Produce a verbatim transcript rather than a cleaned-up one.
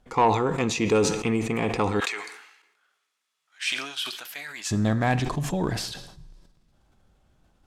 Call her and she does anything I tell her to. She lives with the fairies in their magical forest.